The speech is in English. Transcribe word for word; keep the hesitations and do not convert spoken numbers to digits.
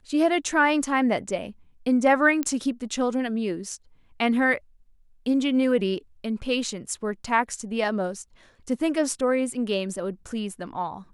She had a trying time that day, endeavoring to keep the children amused, and her ingenuity and patience were taxed to the utmost to think of stories and games that would please them all.